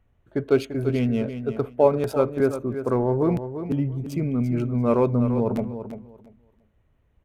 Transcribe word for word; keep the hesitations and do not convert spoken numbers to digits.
точки зрения, это вполне соответствует правовым и легитимным международным нормам.